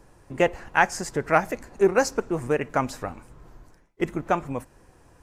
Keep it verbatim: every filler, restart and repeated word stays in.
get access to traffic irrespective of where it comes from. It could come from a